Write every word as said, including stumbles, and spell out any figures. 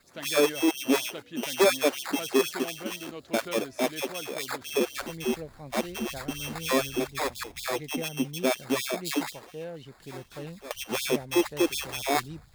C'est un gagneur. Alors, ce tapis est un gagneur. Parce que c'est l'emblème de notre club et c'est l'étoile qui est au-dessus. Le premier club français, ça a ramené le Ligue des Champions. J'étais à Munich avec tous les supporters, j'ai pris le train, j'ai pris à Marseille, c'était la folie.